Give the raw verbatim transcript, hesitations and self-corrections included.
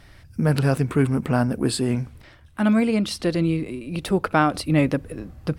mental health improvement plan that we're seeing. And I'm really interested in you, you talk about, you know, the the